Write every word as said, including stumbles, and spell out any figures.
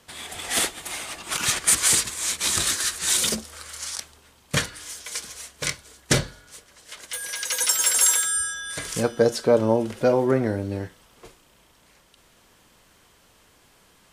Yep, that's got an old bell ringer in there.